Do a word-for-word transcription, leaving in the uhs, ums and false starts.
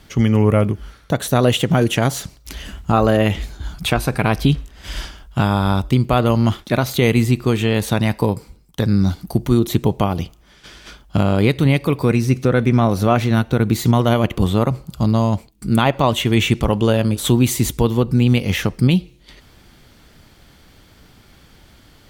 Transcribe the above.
tú minulú radu? Tak stále ešte majú čas, ale čas sa kráti a tým pádom rastie aj riziko, že sa nejako ten kupujúci popáli. Je tu niekoľko rizik, ktoré by mal zvážiť, na ktoré by si mal dávať pozor. Ono, najpálčivejší problém súvisí s podvodnými e-shopmi.